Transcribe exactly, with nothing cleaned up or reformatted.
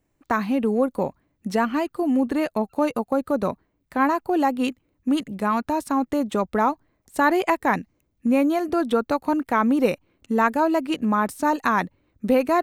ᱛᱟᱦᱮᱸ ᱨᱩᱣᱟᱹᱲ ᱠᱚ ᱡᱟᱦᱟᱸᱭ ᱠᱚ ᱢᱩᱫᱽᱨᱮ ᱚᱠᱚᱭ ᱚᱠᱚᱭ ᱠᱚᱫᱚ ᱠᱟᱬᱟ ᱠᱚ ᱞᱟᱹᱜᱤᱫ ᱢᱤᱫ ᱜᱟᱣᱛᱟ ᱥᱟᱣᱛᱮ ᱡᱚᱯᱲᱟᱣ, ᱥᱟᱨᱮᱡ ᱟᱠᱟᱱ ᱧᱮᱧᱮᱞ ᱫᱚ ᱡᱚᱛᱚᱠᱷᱚᱱ ᱠᱟᱹᱢᱤ ᱨᱮ ᱞᱟᱜᱟᱣ ᱞᱟᱹᱜᱤᱫ ᱢᱟᱨᱥᱟᱞ ᱟᱨ ᱵᱷᱮᱜᱟᱨ